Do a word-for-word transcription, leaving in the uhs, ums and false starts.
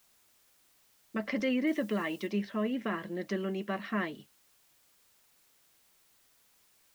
Mae Cadeirydd y Blaid wedi rhoi ei farn y dylwn i barhau.